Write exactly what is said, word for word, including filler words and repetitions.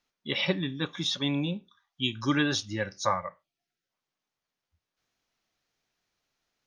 Iḥellel akk isɣi-nni, yeggul ad as-d-yerr ttar.